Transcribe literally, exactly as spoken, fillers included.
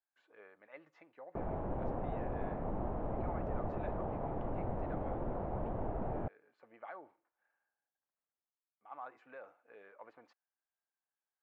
Øh, men alle de ting gjorde vi. Altså, vi, øh, vi gjorde rigtig nok til, at vi gik ikke det, der var. Øh, så vi var jo meget, meget isoleret. Øh, og hvis man